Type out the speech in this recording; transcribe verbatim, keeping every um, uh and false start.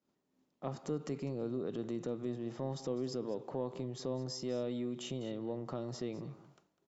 after taking a look at the database we found stories about Quah Kim Song Seah Eu Chin and Wong Kan Seng